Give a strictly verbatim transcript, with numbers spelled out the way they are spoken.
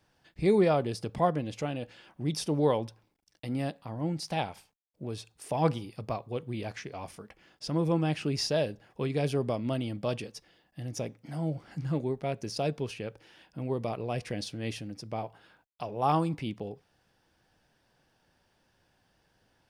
Here we are, this department is trying to reach the world, and yet our own staff was foggy about what we actually offered. Some of them actually said, well, you guys are about money and budgets. And it's like, no, no, we're about discipleship and we're about life transformation. It's about allowing people